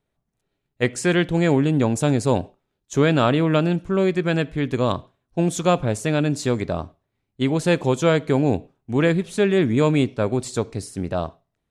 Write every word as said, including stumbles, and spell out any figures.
X를 통해 올린 영상에서 조앤 아리올라는 플로이드 베네필드가 홍수가 발생하는 지역이다. 이곳에 거주할 경우 물에 휩쓸릴 위험이 있다고 지적했습니다.